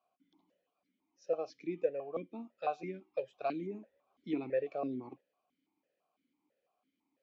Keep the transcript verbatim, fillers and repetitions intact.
S'ha descrit en Europa, Àsia, Austràlia i a l'Amèrica del Nord.